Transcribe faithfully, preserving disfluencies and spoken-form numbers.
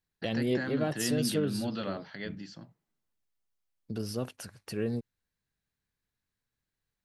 محتاج يعني يب- تعمل يبعت تريننج سنسورز. للموديل على الحاجات دي، صح؟ بالظبط، تريننج.